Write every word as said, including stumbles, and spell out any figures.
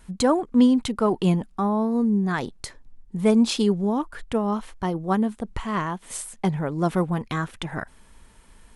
Don't mean to go in all night." Then she walked off by one of the paths, and her lover went after her.